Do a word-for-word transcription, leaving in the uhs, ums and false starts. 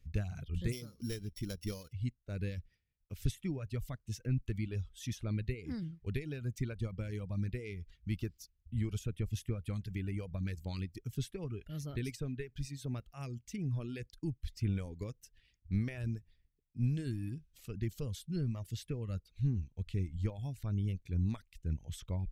där. Och Precis. Det ledde till att jag hittade, jag förstod att jag faktiskt inte ville syssla med det. Mm. Och det ledde till att jag började jobba med det, vilket gjorde så att jag förstod att jag inte ville jobba med ett vanligt. Förstår du? Det är, liksom, det är precis som att allting har lett upp till något, men nu, för det är först nu man förstår att hmm, okej, okay, jag har fan egentligen makten att skapa